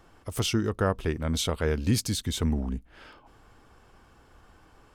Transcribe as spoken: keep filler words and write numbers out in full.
at forsøge at gøre planerne så realistiske som muligt.